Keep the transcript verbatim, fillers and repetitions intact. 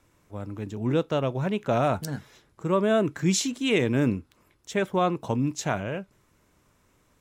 하는 거 이제 올렸다라고 하니까 네. 그러면 그 시기에는 최소한 검찰